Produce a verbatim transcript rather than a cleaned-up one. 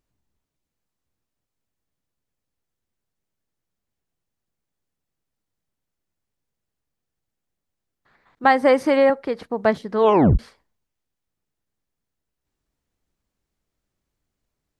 Mas aí seria o quê? Tipo, bastidor?